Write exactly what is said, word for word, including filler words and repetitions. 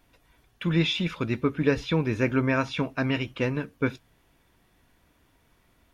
Tous les chiffres des populations des agglomérations américaines peuvent